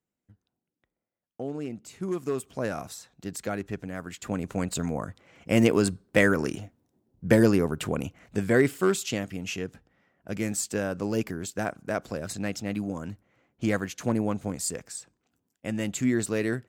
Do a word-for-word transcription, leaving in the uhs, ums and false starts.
Only in two of those playoffs did Scottie Pippen average twenty points or more, and it was barely, barely over twenty. The very first championship against uh, the Lakers, that, that playoffs in nineteen ninety-one, he averaged twenty-one point six. And then two years later,